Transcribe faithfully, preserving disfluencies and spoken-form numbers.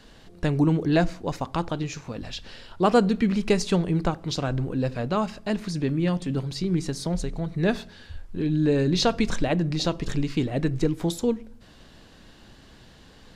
تنقولوا مؤلف وفقط. غادي نشوفوا علاش. لا دات دو بوبليكاسيون امتى تنشر هذا المؤلف هذا في ألف وسبعمية وتسعة وخمسين ألف وسبعمية وتسعة وخمسين. لي شابيتر العدد لي شابيتر اللي فيه العدد ديال الفصول